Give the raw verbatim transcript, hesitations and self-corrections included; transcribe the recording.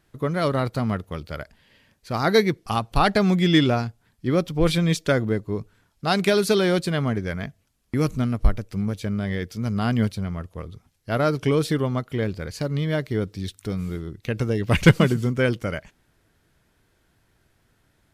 ಕೊಂಡ್ರೆ ಅವ್ರು ಅರ್ಥ ಮಾಡ್ಕೊಳ್ತಾರೆ. ಸೊ ಹಾಗಾಗಿ ಆ ಪಾಠ ಮುಗಿಲಿಲ್ಲ, ಇವತ್ತು ಪೋರ್ಷನ್ ಇಷ್ಟ ಆಗಬೇಕು. ನಾನು ಕೆಲವು ಸಲ ಯೋಚನೆ ಮಾಡಿದ್ದೇನೆ, ಇವತ್ತು ನನ್ನ ಪಾಠ ತುಂಬ ಚೆನ್ನಾಗಿ ಆಯಿತು ಅಂತ ನಾನು ಯೋಚನೆ ಮಾಡ್ಕೊಳ್ಳೋದು. ಯಾರಾದರೂ ಕ್ಲೋಸ್ ಇರುವ ಮಕ್ಕಳು ಹೇಳ್ತಾರೆ, ಸರ್ ನೀವು ಯಾಕೆ ಇವತ್ತು ಇಷ್ಟೊಂದು ಕೆಟ್ಟದಾಗಿ ಪಾಠ ಮಾಡಿದ್ದು ಅಂತ ಹೇಳ್ತಾರೆ.